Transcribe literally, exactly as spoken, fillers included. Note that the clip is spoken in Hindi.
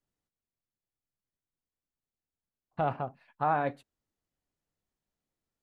हाँ हाँ हाँ।